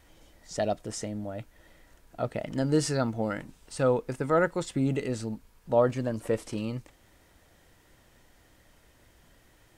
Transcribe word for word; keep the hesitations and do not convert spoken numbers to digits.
set up the same way. Okay, now this is important. So if the vertical speed is larger than fifteen,